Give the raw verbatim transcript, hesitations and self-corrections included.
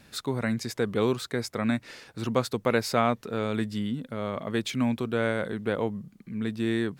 ruskou hranici z té běloruské strany zhruba sto padesát lidí a většinou to jde, jde o lidi